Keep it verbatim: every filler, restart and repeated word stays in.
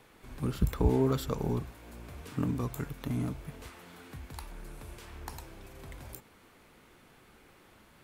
और इसे थोड़ा सा और लंबा कर लेते हैं यहाँ पे।